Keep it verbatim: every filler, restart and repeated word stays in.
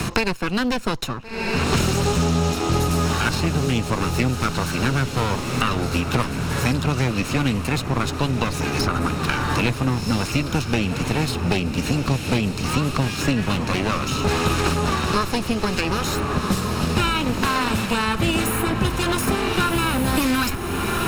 Pérez Fernández ocho. Ha sido una información patrocinada por Auditron, Centro de Audición en Tres Borrascón doce de Salamanca. Teléfono novecientos veintitrés veinticinco veinticinco cincuenta y dos. doce y cincuenta y dos. En Gadis el precio no es un problema.